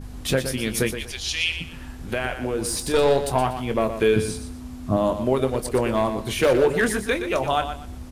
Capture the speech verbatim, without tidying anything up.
texting and saying it's a shame that was still talking about this uh, more than what's going on with the show. Well, here's the thing, Johan.